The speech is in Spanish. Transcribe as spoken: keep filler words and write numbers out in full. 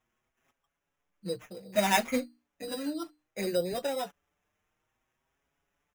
¿Trabajaste el domingo? ¿El domingo trabajaste?